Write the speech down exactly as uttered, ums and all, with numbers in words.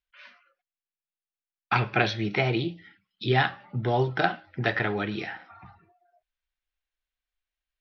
Al presbiteri hi ha volta de creueria.